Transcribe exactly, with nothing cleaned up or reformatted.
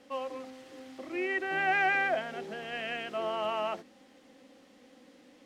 Ridente la